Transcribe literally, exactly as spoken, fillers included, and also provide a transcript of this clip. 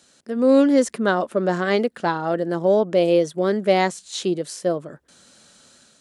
The moon has come out from behind a cloud, and the whole bay is one vast sheet of silver.